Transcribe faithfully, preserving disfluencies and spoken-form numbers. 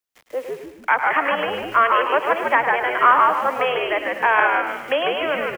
This is upcoming on April twenty-second, and also for May, that's um, May and June.